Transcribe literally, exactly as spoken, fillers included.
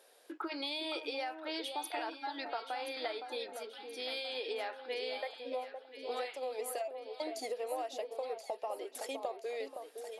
Je connais, et après je pense qu'à la fin le papa il a été exécuté, et après exactement, exactement. Mais c'est un film qui vraiment à chaque fois me prend par les tripes un peu.